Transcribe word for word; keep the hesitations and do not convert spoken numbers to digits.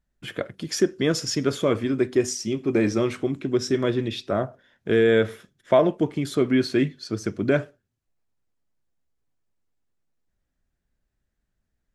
Cara, o que que você pensa assim da sua vida daqui a cinco, dez anos? Como que você imagina estar? É, fala um pouquinho sobre isso aí, se você puder.